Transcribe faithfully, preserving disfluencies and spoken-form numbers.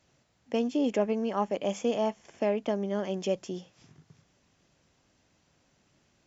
Benji is dropping me off at S A F Ferry Terminal and Jetty